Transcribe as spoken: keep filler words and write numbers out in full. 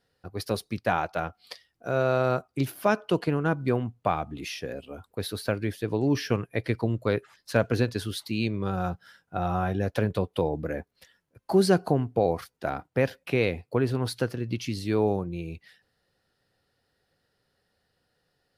a questa ospitata. Uh, il fatto che non abbia un publisher, questo Star Drift Evolution, e che comunque sarà presente su Steam uh, uh, il trenta ottobre, cosa comporta? Perché? Quali sono state le decisioni?